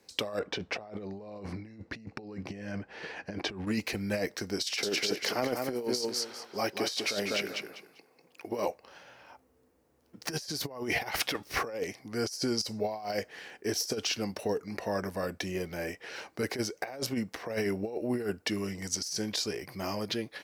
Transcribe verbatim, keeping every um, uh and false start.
start to try to love new people again and to reconnect to this church, church that kind of feels, feels like, like a stranger. stranger. Well, this is why we have to pray. This is why it's such an important part of our D N A, because as we pray, what we are doing is essentially acknowledging